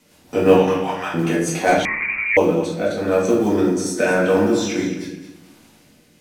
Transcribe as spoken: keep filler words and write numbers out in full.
An older woman gets cash followed at another woman's stand on the street.